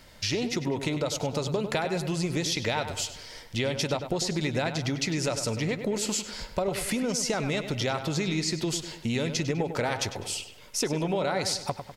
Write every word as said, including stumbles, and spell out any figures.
Urgente o bloqueio das contas bancárias dos investigados, diante da possibilidade de utilização de recursos para o financiamento de atos ilícitos e antidemocráticos. Segundo Moraes, a